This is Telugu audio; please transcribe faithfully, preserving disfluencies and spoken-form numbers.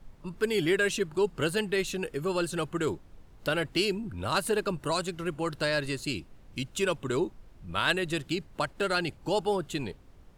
కంపెనీ లీడర్షిప్కు ప్రెజెంటేషన్ ఇవ్వవలసినప్పుడు తన టీం నాసిరకం ప్రాజెక్ట్ రిపోర్ట్ తయారుచేసి ఇచ్చినప్పుడు మేనేజర్కి పట్టరాని కోపం వచ్చింది.